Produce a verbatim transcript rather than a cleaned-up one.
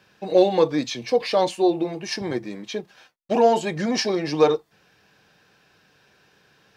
olmadığı için, çok şanslı olduğumu düşünmediğim için bronz ve gümüş oyuncuları